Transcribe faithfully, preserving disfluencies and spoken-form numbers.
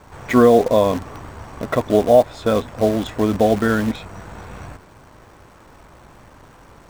drill uh, a couple of office holes for the ball bearings.